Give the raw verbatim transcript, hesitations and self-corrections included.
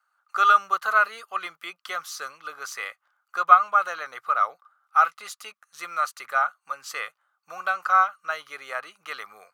गोलोम बोथोरारि अलिम्पिक गेम्सजों लोगोसे गोबां बादायलायनायफोराव आर्टिस्टिक जिमनास्टिकआ मोनसे मुंदांखा नायगिरियारि गेलेमु।